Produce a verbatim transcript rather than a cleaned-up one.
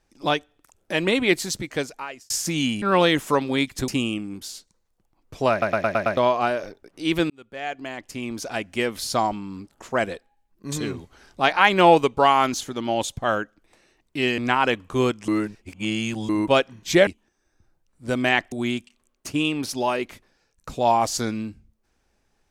like, and maybe it's just because I see early from week to teams play. So I, even the bad M A C teams, I give some credit mm-hmm. to. Like, I know the Bronze, for the most part, is not a good league, but generally, the M A C week, teams like Clausen,